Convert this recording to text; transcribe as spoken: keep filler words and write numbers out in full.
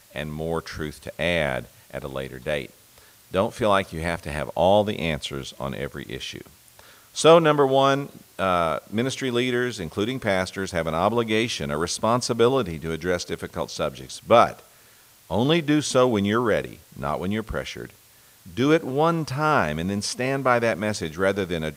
and more truth to add at a later date. Don't feel like you have to have all the answers on every issue. So, number one, uh, ministry leaders, including pastors, have an obligation, a responsibility to address difficult subjects, but only do so when you're ready, not when you're pressured. Do it one time and then stand by that message rather than